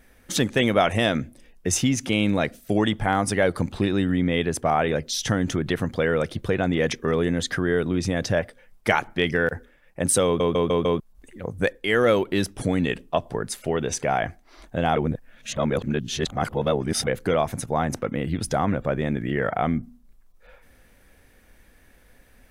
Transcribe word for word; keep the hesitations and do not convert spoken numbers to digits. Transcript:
Interesting thing about him is he's gained like forty pounds. A guy who completely remade his body, like just turned into a different player. Like he played on the edge early in his career at Louisiana Tech, got bigger. And so, you know, the arrow is pointed upwards for this guy. And I wouldn't show me to shit Michael Bell. We have good offensive lines, but man, he was dominant by the end of the year. I'm